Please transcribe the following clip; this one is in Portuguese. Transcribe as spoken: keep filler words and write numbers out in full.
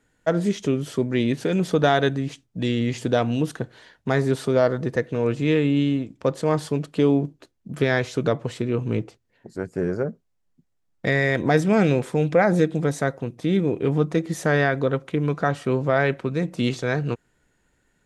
vários estudos sobre isso. Eu não sou da área de, es- de estudar música, mas eu sou da área de tecnologia e pode ser um assunto que eu venha a estudar posteriormente. Com certeza. É, mas, mano, foi um prazer conversar contigo. Eu vou ter que sair agora porque meu cachorro vai pro dentista, né?